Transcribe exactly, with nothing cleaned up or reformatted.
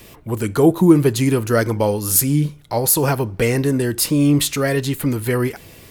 Will the Goku and Vegeta of Dragon Ball Z also have abandoned their team strategy from the very